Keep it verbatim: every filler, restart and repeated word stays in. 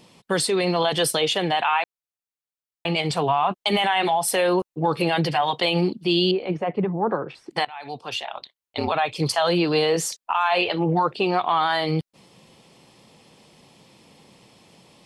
pursuing the legislation that I sign into law. And then I am also working on developing the executive orders that I will push out. And what I can tell you is I am working on